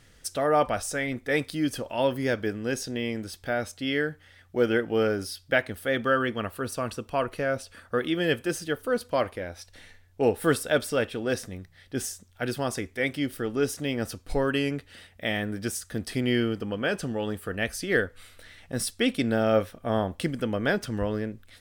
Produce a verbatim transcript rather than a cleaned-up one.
Start off by saying thank you to all of you who have been listening this past year, whether it was back in February when I first launched the podcast, or even if this is your first podcast, well, first episode that you're listening. Just I just want to say thank you for listening and supporting, and just continue the momentum rolling for next year. And speaking of um, keeping the momentum rolling,